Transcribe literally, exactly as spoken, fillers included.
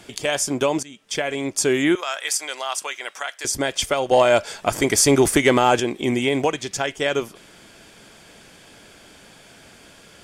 Cass and Domsey chatting to you. Uh, Essendon last week in a practice match fell by, a, I think, a single-figure margin in the end. What did you take out of